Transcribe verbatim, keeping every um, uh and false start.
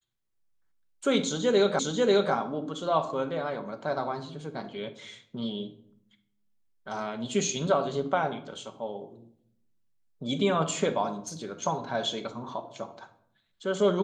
最直接的一个感直接的一个感悟，不知道和恋爱有没有太大关系，就是感觉你啊、呃你去寻找这些伴侣的时候，一定要确保你自己的状态是一个很好的状态。就是说，如